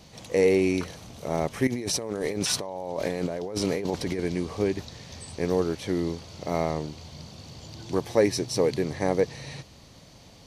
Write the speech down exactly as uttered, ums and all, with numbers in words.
a uh, previous owner install, and I wasn't able to get a new hood in order to um, replace it so it didn't have it.